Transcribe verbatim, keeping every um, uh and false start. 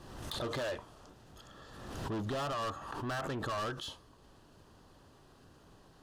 Okay, we've got our mapping cards.